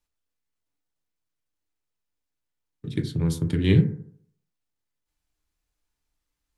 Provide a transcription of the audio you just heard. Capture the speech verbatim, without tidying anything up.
Oye, suena bastante bien.